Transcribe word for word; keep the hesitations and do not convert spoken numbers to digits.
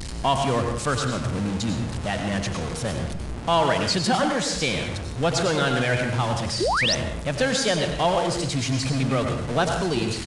off your first month when you do that magical thing. Alrighty, so to understand what's going on in American politics today, you have to understand that all institutions can be broken. The left believes